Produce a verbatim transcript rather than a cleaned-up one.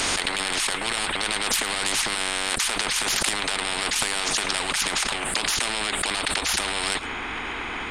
Mieli Góra. Wynegocjowaliśmy przede wszystkim darmowe przejazdy dla uczniów szkół podstawowych, ponadpodstawowych.